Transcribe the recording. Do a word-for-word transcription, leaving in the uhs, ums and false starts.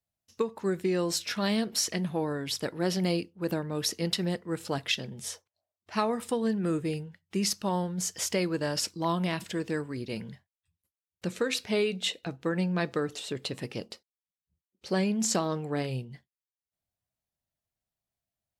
This book reveals triumphs and horrors that resonate with our most intimate reflections. Powerful and moving, these poems stay with us long after their reading. The first page of Burning My Birth Certificate. Plain Song Rain.